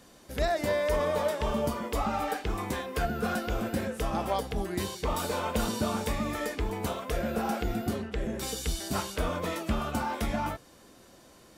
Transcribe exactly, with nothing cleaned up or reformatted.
Avoir pourri.